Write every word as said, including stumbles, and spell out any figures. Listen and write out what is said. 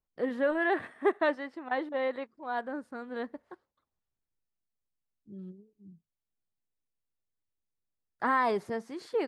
Jura? A gente mais vê ele com a Adam Sandler. Hum. Ah, esse eu assisti